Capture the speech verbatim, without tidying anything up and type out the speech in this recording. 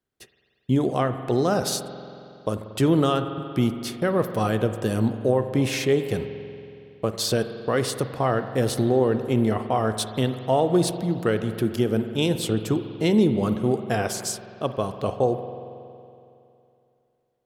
You are blessed, but do not be terrified of them or be shaken, but set Christ apart as Lord in your hearts and always be ready to give an answer to anyone who asks about the hope